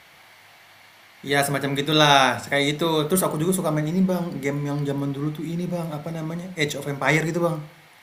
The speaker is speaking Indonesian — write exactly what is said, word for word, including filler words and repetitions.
Ya semacam gitulah, kayak gitu. Terus aku juga suka main ini bang, game yang zaman dulu tuh ini bang, apa namanya, Age of Empire gitu bang.